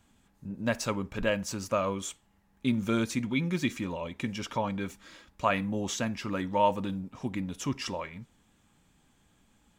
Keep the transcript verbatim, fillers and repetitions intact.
Neto and Podence as those inverted wingers, if you like, and just kind of playing more centrally rather than hugging the touchline.